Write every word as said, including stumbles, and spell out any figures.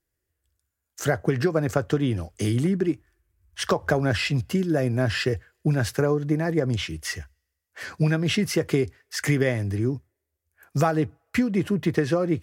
Fra quel giovane fattorino e i libri scocca una scintilla e nasce una straordinaria amicizia. Un'amicizia che, scrive Andrew, vale più di tutti i tesori